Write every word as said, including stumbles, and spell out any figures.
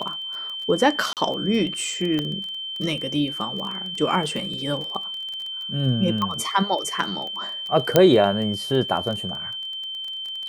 话，我在考虑去哪个地方玩，就二选一的话，嗯，你帮我参谋参谋啊？可以啊，那你是打算去哪儿？